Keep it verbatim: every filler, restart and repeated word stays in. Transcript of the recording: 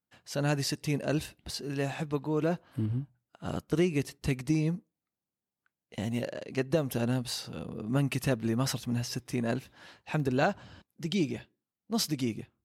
السنة هذه ستين ألف. بس اللي أحب أقوله طريقة التقديم يعني قدمت أنا بس ما انكتب لي، ما صرت من هالستين ألف الحمد لله. دقيقة نص دقيقة